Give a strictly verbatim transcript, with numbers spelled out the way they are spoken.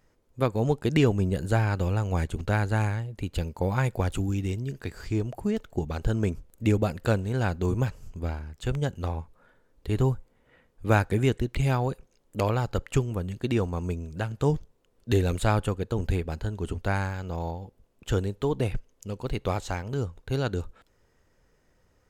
Và có một cái điều mình nhận ra đó là ngoài chúng ta ra ấy, thì chẳng có ai quá chú ý đến những cái khiếm khuyết của bản thân mình. Điều bạn cần ấy là đối mặt và chấp nhận nó. Thế thôi. Và cái việc tiếp theo ấy, đó là tập trung vào những cái điều mà mình đang tốt. Để làm sao cho cái tổng thể bản thân của chúng ta nó trở nên tốt đẹp, nó có thể tỏa sáng được, thế là được.